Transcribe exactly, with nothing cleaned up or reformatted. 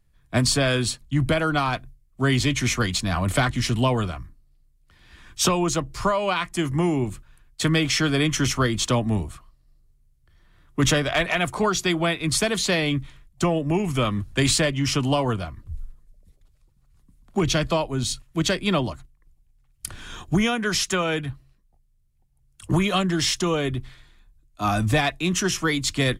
and says, you better not raise interest rates now. In fact, you should lower them. So it was a proactive move to make sure that interest rates don't move. Which I and, and of course they went, instead of saying don't move them, they said you should lower them. Which I thought was, which I, you know, look, we understood, we understood uh, that interest rates get